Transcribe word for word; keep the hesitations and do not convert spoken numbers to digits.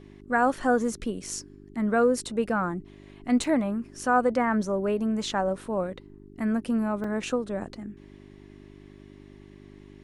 Ralph held his peace, and rose to be gone, and turning, saw the damsel wading the shallow ford, and looking over her shoulder at him.